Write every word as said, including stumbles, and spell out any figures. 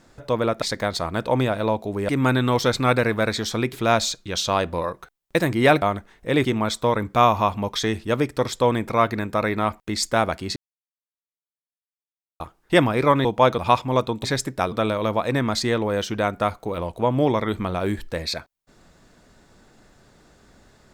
ole vielä tässäkään saaneet omia elokuvia. Ensimmäinen nousee Snyderin versiossa Lick Flash ja Cyborg. Etenkin jälkeen eli My Storyn päähahmoksi ja Victor Stonein traaginen tarina pistää väkisin. Hieman ironinen paikalla hahmolla tuntisesti tälle oleva enemmän sielua ja sydäntä kuin elokuvan muulla ryhmällä yhteensä.